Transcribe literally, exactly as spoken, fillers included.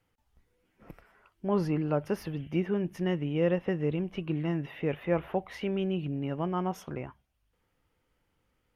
Mozilla d tasbeddit ur nettnadi ara tadrimt i yellan deffir Firefox, iminig-nniḍen anaṣli.